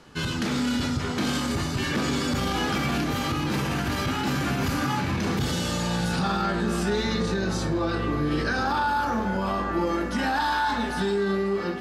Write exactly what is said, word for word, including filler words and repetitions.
Just what we are and what we're gonna do.